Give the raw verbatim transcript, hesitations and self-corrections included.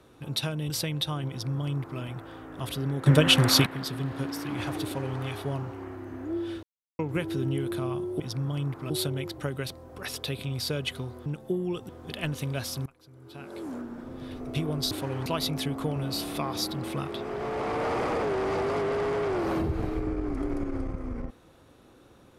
and turn in at the same time is mind-blowing after the more conventional sequence of inputs that you have to follow in the F one. The grip of the newer car is mind-blowing, also makes progress breathtakingly surgical, and all at anything less than maximum attack. The P one's following, slicing through corners fast and flat.